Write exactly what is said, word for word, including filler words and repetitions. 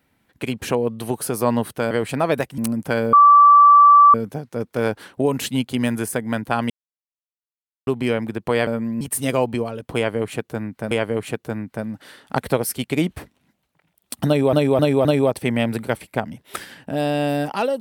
Creepshow od dwóch sezonów te się nawet jak te, te, te, te łączniki między segmentami. Lubiłem, gdy pojawiał, nic nie robił, ale pojawiał się ten, ten, pojawiał się ten, ten aktorski creep. No i, no, i, no, i, no i łatwiej miałem z grafikami. E, ale